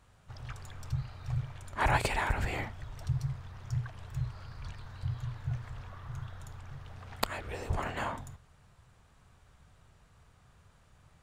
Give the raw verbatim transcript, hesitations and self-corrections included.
How do I get out of here? I really want to know.